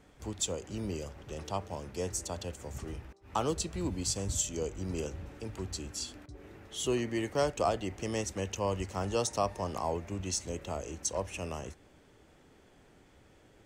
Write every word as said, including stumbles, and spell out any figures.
put your email, then tap on get started for free. An O T P will be sent to your email. Input it. So you'll be required to add a payment method. You can just tap on I'll do this later. It's optional.